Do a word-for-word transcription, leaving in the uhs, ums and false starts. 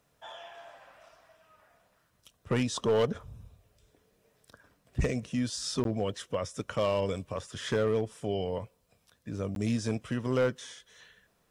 Praise God. Thank you so much, Pastor Carl and Pastor Cheryl, for this amazing privilege